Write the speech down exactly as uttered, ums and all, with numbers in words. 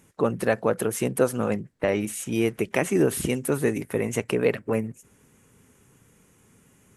contra cuatrocientos noventa y siete, casi doscientos de diferencia, qué vergüenza.